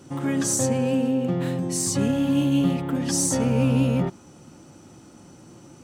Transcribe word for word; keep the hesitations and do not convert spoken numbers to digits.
Secrecy, secrecy.